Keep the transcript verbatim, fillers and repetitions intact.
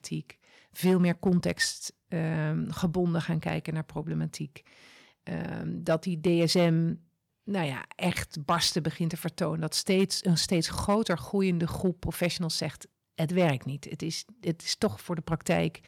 veel meer context um, gebonden gaan kijken naar problematiek. Um, dat die D S M nou ja, echt barsten begint te vertonen. Dat steeds een steeds groter groeiende groep professionals zegt, het werkt niet. Het is, het is toch voor de praktijk